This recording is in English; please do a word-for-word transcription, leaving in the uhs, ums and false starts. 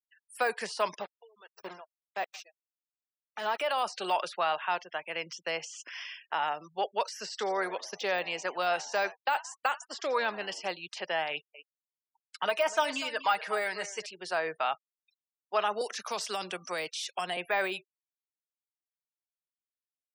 focus on performance and not perfection. And I get asked a lot as well, how did I get into this? Um, what, what's the story? What's the journey, as it were? So that's that's the story I'm going to tell you today. And I guess I knew that my career in the city was over when I walked across London Bridge on a very